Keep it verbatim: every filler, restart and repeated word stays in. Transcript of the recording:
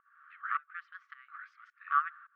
They were on Christmas Day. Christmas Day. How